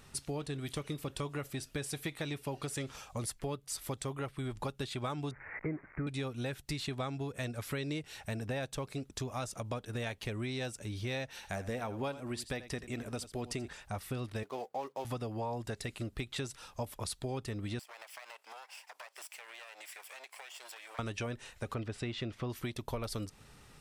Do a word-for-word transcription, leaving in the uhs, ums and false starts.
sport, and we're talking photography, specifically focusing on sports photography. We've got the Shivambus in studio, Lefty Shivambu and Afreni, and they are talking to us about their careers here. Uh, they are well respected in the sporting uh, field. They go all over the world uh, taking pictures of a sport, and we just want to find out more about this career. And if you have any questions or you want to join the conversation, feel free to call us on